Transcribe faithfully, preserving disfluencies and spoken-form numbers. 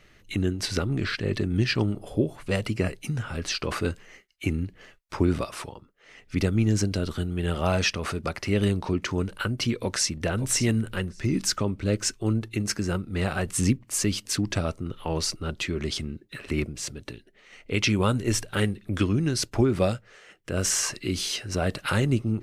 innen zusammengestellte Mischung hochwertiger Inhaltsstoffe in Pulverform. Vitamine sind da drin, Mineralstoffe, Bakterienkulturen, Antioxidantien, ein Pilzkomplex und insgesamt mehr als siebzig Zutaten aus natürlichen Lebensmitteln. A G eins ist ein grünes Pulver, das ich seit einigen